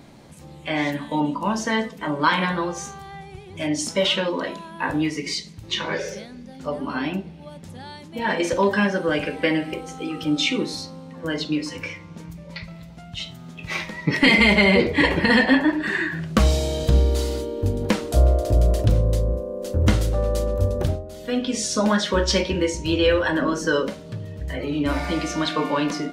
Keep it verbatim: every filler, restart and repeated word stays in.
and home concert and liner notes and special like uh, music charts of mine. Yeah, it's all kinds of like benefits that you can choose pledge music. Thank you so much for checking this video, and also uh, you know, thank you so much for going to